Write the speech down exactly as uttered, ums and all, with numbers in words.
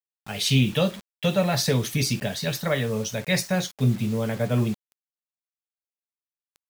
Així i tot, totes les seus físiques i els treballadors d'aquestes continuen a Catalunya.